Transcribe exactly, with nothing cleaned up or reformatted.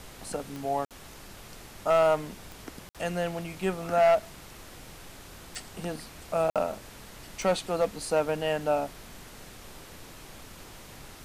seven more. Um, and then when you give him that, his uh, trust goes up to seven, and uh,